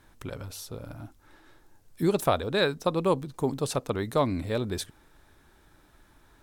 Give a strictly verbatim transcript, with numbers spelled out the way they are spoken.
oppleves uh, urettferdig. Og, det, og da, da setter du i gang hele diskusjonen.